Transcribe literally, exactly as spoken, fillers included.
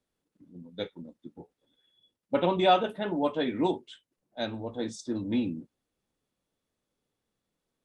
দেখুন আপনি। But on the other hand, what I wrote and what I still mean